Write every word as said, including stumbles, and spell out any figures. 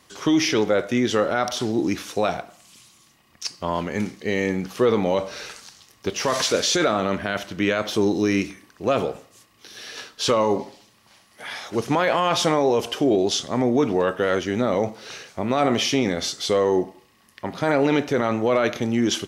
crucial that these are absolutely flat. Um, and, and furthermore, the trucks that sit on them have to be absolutely level. So with my arsenal of tools, I'm a woodworker, as you know. I'm not a machinist, so I'm kind of limited on what I can use for